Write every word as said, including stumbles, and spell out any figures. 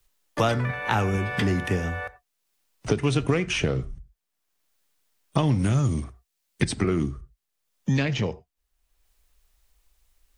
One hour later. That was a great show. Oh no, it's blue. Nigel.